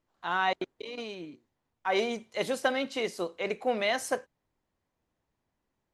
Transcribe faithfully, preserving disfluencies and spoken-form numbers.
Aí, aí é justamente isso. Ele começa